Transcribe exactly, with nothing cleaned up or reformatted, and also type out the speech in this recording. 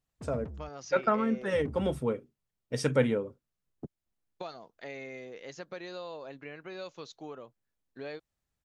¿Sabes? Bueno, sí. eh, Exactamente cómo fue ese periodo. bueno, eh, ese periodo, el primer periodo fue oscuro. Luego